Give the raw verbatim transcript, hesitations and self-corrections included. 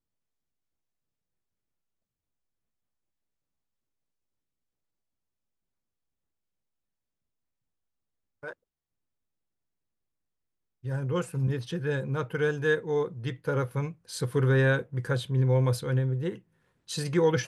Yani dostum, neticede natürelde o dip tarafın sıfır veya birkaç milim olması önemli değil. Çizgi